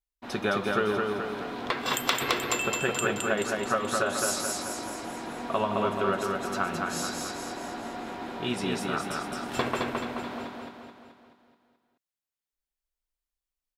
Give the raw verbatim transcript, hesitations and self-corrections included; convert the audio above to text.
to go, to go through, through the pickling paste process along, along with the rest of the tanks. Easy, Easy as that.